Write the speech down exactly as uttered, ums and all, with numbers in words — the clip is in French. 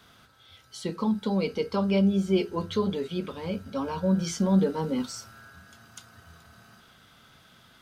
Ce canton était organisé autour de Vibray dans l'arrondissement de Mamers.